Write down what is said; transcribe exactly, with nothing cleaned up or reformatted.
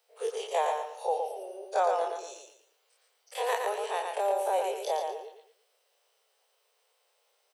พฤติการของครูเก่านั้นอีกคณะบริหารเก่าฝ่ายเวียงจันทน์